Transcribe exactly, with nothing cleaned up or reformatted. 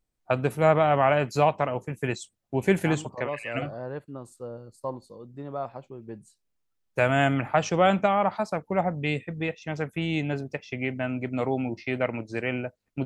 هتضيف لها بقى معلقه زعتر او فلفل اسود يا وفلفل عم اسود كمان خلاص، يعني. ع- عرفنا الص- الصلصة، اديني بقى حشو البيتزا. تمام. الحشو بقى انت على حسب كل واحد بيحب يحشي، مثلا في ناس بتحشي جبن، جبنه رومي وشيدر موتزاريلا.